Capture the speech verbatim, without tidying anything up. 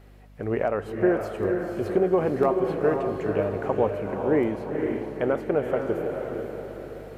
and we add our spirits to it, it's going to go ahead and drop the spirit temperature down a couple extra degrees, and that's going to affect the